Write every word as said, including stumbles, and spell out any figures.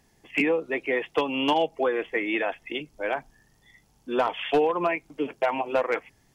de que esto no puede seguir así, ¿verdad? La forma en que implementamos la reforma